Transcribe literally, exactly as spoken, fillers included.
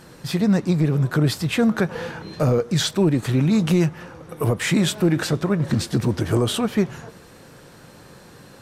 Екатерина Игоревна Коростеченко, э, историк религии, вообще историк, сотрудник Института философии.